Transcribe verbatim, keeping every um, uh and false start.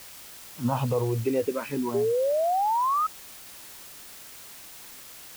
نحضر والدنيا تبقى حلوة يعني.